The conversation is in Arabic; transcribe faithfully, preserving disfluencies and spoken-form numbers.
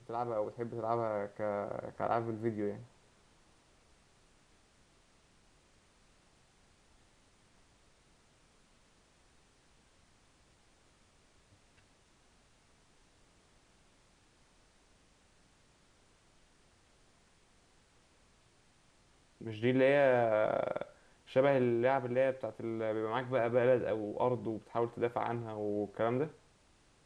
تلعبها او بتحب تلعبها ك... كالعاب الفيديو يعني؟ مش دي اللي هي شبه اللعب اللي هي بتاعت اللي بيبقى معاك بقى بلد او ارض وبتحاول تدافع عنها والكلام ده؟